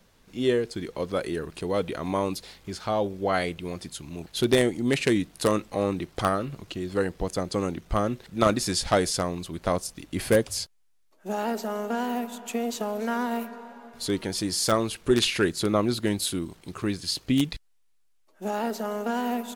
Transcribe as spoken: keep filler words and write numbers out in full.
ear to the other ear, okay, while the amount is how wide you want it to move. So then you make sure you turn on the pan, okay, it's very important, turn on the pan. Now this is how it sounds without the effects. Vibes on vibes, drinks all night. So you can see it sounds pretty straight. So now I'm just going to increase the speed. Vibes on vibes.